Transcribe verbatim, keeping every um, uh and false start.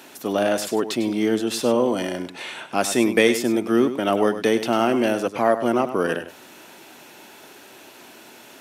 the last fourteen years or so, and I sing bass in the group, and I work daytime as a power plant operator.